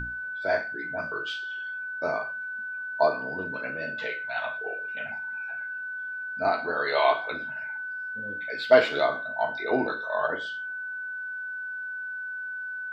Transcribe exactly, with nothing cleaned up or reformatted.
factory numbers uh, on an aluminum intake manifold, you know. Not very often, especially on, on the older cars.